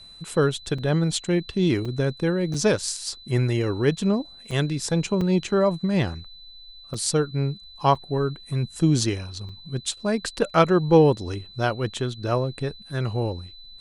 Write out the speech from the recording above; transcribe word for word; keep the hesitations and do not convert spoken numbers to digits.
First, to demonstrate to you that there exists, in the original and essential nature of man, a certain awkward enthusiasm which likes to utter boldly that which is delicate and holy.